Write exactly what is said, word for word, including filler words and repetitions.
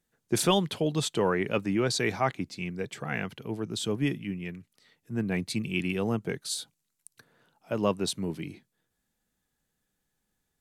The film told the story of the U S A hockey team that triumphed over the Soviet Union in the nineteen eighty Olympics. I love this movie.